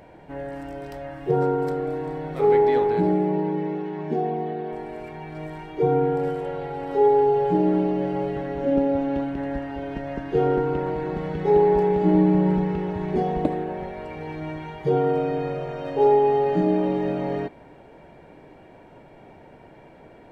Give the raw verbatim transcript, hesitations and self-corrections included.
Not a big deal, dude.